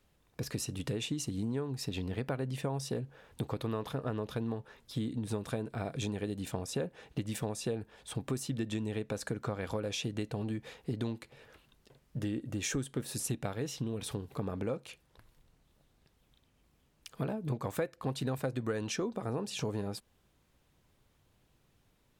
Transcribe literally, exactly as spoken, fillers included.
Parce que c'est du tai chi, c'est yin-yang, c'est généré par les différentiels. Donc quand on a un entraînement qui nous entraîne à générer des différentiels, les différentiels sont possibles d'être générés parce que le corps est relâché, détendu, et donc des, des choses peuvent se séparer, sinon elles sont comme un bloc. Voilà, donc en fait, quand il est en face de Brian Shaw, par exemple, si je reviens à